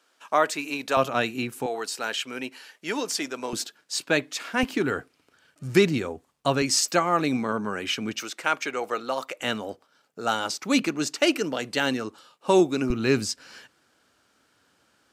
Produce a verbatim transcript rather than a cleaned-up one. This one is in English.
rte.ie forward slash Mooney, you will see the most spectacular video of a starling murmuration which was captured over Lough Ennell last week. It was taken by Daniel Hogan, who lives